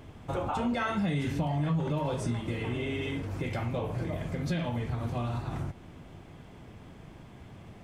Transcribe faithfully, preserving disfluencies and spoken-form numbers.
咁中間係放咗好多我自己嘅感覺去嘅，咁所以我未拍過拖啦嚇。